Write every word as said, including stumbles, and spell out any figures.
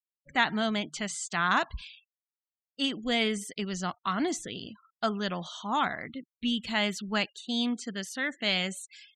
that moment to stop, it was, it was honestly a little hard, because what came to the surface